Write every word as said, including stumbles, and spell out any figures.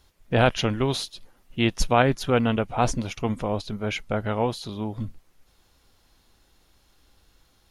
Wer hat schon Lust, je zwei zueinander passende Strümpfe aus dem Wäscheberg herauszusuchen?